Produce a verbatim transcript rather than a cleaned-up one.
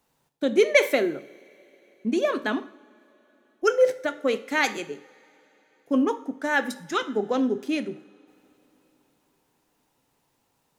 to dinde fello ndiyam ɗam ulirta koye kaaƴe ɗe ko nokku kaabis joɗgo gongo keedu